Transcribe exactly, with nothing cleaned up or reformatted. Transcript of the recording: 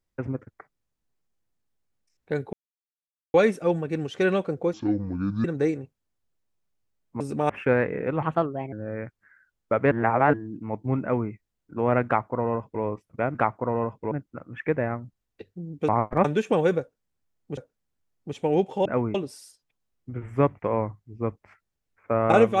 لازمتك. كان كويس اول ما جه، المشكله ان هو كان كويس اول ما جه دي مضايقني. بس ما معرفش ايه اللي حصل له يعني. بقى بيلعب على المضمون قوي، اللي هو رجع الكرة ورا خلاص، رجع الكرة ورا خلاص. لا مش كده يا عم. بس ما معرفش عندوش موهبه، مش مش موهوب قوي. خالص. بالظبط اه بالظبط. ف عارف